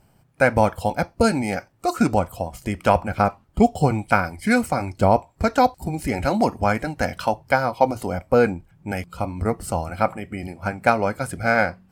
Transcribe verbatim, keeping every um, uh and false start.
แต่บอร์ดของ Apple เนี่ยก็คือบอร์ดของ Steve Jobs นะครับทุกคนต่างเชื่อฟังจ็อบเพราะจ็อบคุมเสียงทั้งหมดไว้ตั้งแต่เขาก้าวเข้ามาสู่ Apple ในคำรบสองนะครับในปีหนึ่งพันเก้าร้อยเก้าสิบห้า